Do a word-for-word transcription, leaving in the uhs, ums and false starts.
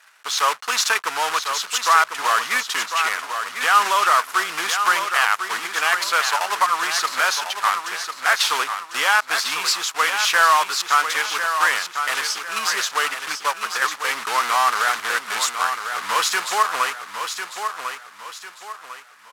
So please take a moment to subscribe to our YouTube channel. Download our free NewSpring app where you can access all of our recent message content. Actually, the app is the easiest way to share all this content with a friend, and it's the easiest way to keep up with everything going on around here at NewSpring. But most importantly, most importantly, most importantly,